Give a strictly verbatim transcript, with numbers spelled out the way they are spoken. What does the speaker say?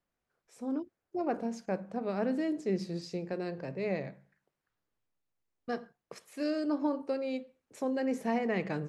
その方は確か多分アルゼンチン出身かなんかで、まあ、普通の本当にそんなに冴えない感